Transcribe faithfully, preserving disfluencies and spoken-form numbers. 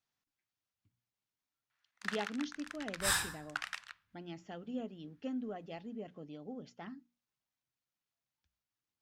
Diagnostikoa ederki dago, baina zauriari ukendua jarri beharko diogu, ezta?